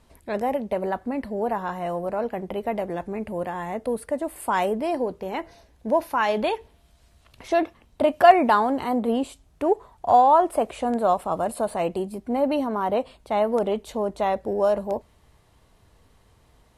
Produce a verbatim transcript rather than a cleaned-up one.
अगर डेवलपमेंट हो रहा है, ओवरऑल कंट्री का डेवलपमेंट हो रहा है, तो उसका जो फायदे होते हैं वो फायदे should trickle down and reach to all sections of our society. जितने भी हमारे, चाहे वो रिच हो चाहे पुअर हो,